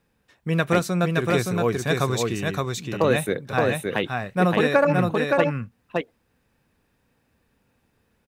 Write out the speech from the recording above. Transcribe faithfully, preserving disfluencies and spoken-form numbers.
みんなプラスになってるケースが多いですね。株式ですね。株式そうです。そうです。はい。なのでこれからこれからはい。